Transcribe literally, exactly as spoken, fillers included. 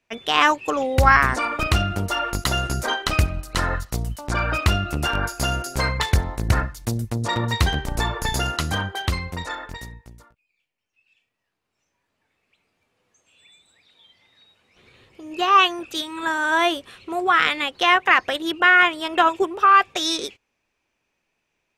แก้วกลัวแย่จริงเลยเมื่อวานน่ะแก้วกลับไปที่บ้านยังโดนคุณพ่อตี